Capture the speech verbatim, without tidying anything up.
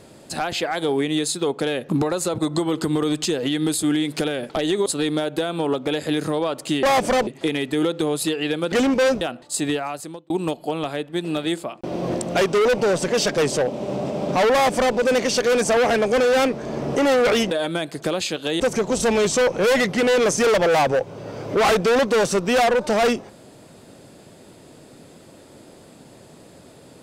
Haashi Cagaweyne iyo sidoo kale barasaabka gobolka Maroodijeex iyo mas'uuliyiin kale ayagoo saday maadaama la galay xilli roobaadkii inay dawladda hoose ciidamada gelin sidii caasimad u noqon lahayd mid nadiif ah ay dawladda hoose ka shaqeyso hawlaha fara badan ee ka shaqeynaysa waxay noqonayaan inay wacyi amaanka kala shaqeeyo dadka ku sameeyso heegankiina in la sii laba laabo waxay dawladda hoose diyaar u tahay